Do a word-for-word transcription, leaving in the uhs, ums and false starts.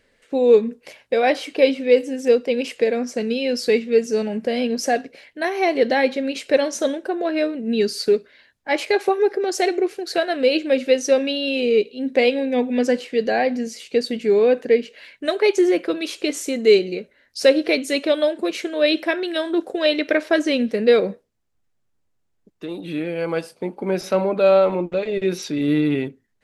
Tipo, eu acho que às vezes eu tenho esperança nisso, às vezes eu não tenho, sabe? Na realidade, a minha esperança nunca morreu nisso. Acho que é a forma que o meu cérebro funciona mesmo, às vezes eu me empenho em algumas atividades, esqueço de outras. Não quer dizer que eu me esqueci dele, só que quer dizer que eu não continuei caminhando com ele pra fazer, entendeu? Entendi, é, mas tem que começar a mudar, mudar isso. E